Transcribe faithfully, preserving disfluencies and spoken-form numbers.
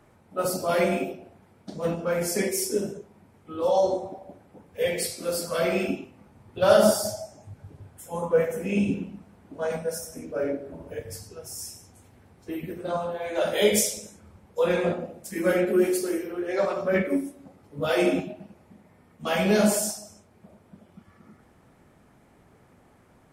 plus y one by six log x plus y plus four by three minus three by two x plus, तो ये कितना हो जाएगा x और three by two x तो ये हो जाएगा one by two y minus